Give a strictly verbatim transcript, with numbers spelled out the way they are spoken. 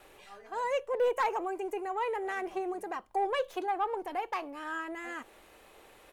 เฮ้ยกูดีใจกับมึงจริงๆนะเว้ยนานๆทีมึงจะแบบกูไม่คิดเลยว่ามึงจะได้แต่งงานน่ะ